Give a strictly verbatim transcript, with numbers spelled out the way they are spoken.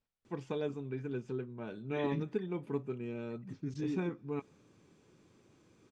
Forzar la sonrisa le sale mal. No, no he tenido la oportunidad. Sí, sí. Ese, bueno,